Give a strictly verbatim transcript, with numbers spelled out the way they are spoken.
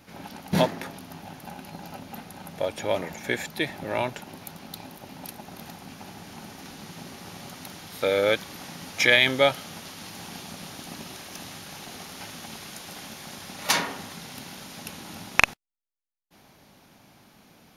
up about two hundred fifty around. Third chamber.